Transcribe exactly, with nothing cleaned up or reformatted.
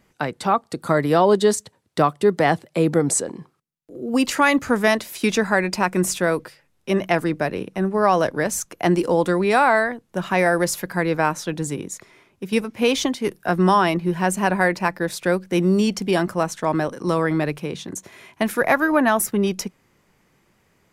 I talked to cardiologist Doctor Beth Abramson. We try and prevent future heart attack and stroke in everybody, and we're all at risk. And the older we are, the higher our risk for cardiovascular disease. If you have a patient who, of mine who has had a heart attack or a stroke, they need to be on cholesterol-lowering medications. And for everyone else, we need to